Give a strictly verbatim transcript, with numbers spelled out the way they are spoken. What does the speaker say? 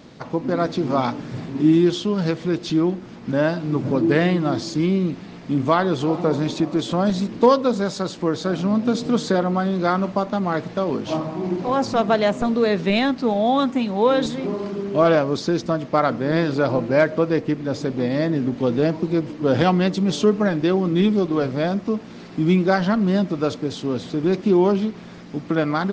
Cooperativar. E isso refletiu, né, no CODEM, na SIM, em várias outras instituições, e todas essas forças juntas trouxeram Maringá no patamar que está hoje. Qual a sua avaliação do evento ontem, hoje? Olha, vocês estão de parabéns, Zé Roberto, toda a equipe da C B N, do CODEM, porque realmente me surpreendeu o nível do evento e o engajamento das pessoas. Você vê que hoje o plenário